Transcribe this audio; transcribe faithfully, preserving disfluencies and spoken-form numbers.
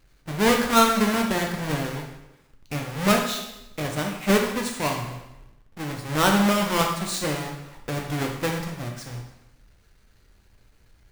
Warcom in my back of the leg, and much as I hated his father, it was not in my heart to say or do a thing to vex him.